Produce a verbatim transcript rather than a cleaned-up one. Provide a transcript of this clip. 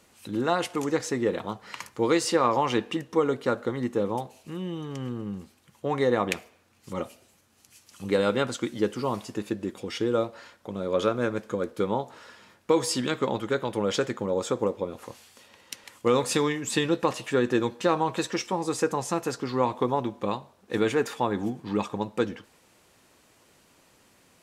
Là, je peux vous dire que c'est galère. Hein. Pour réussir à ranger pile poil le câble comme il était avant, hmm, on galère bien. Voilà. On galère bien parce qu'il y a toujours un petit effet de décroché là, qu'on n'arrivera jamais à mettre correctement. Pas aussi bien qu'en tout cas quand on l'achète et qu'on le reçoit pour la première fois. Voilà, donc c'est une autre particularité. Donc clairement, qu'est-ce que je pense de cette enceinte? Est-ce que je vous la recommande ou pas? Eh bien, je vais être franc avec vous, je vous la recommande pas du tout.